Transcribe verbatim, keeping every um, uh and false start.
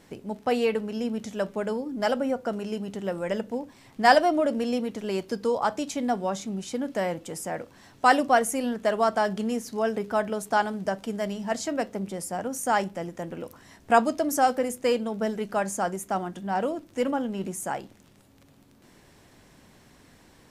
ముప్పై ఏడు మిల్లీమీటర్ల పొడవు, నలభై ఒక్క మిల్లీమీటర్ల వెడల్పు, నలభై మూడు మిల్లీమీటర్ల ఎత్తుతో అతి చిన్న వాషింగ్ మిషన్ను తయారు చేశాడు. పలు పరిశీలనల తర్వాత గిన్నీస్ వరల్డ్ రికార్డులో స్థానం దక్కిందని హర్షం వ్యక్తం చేశారు సాయి తల్లిదండ్రులు. ప్రభుత్వం సహకరిస్తే నోబెల్ రికార్డు సాధిస్తామంటున్నారు తిరుమల నీడి సాయి.